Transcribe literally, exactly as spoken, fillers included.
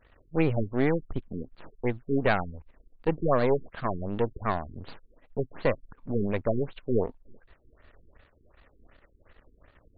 We have real picnics every day. The giants come at times, except when the ghost walks.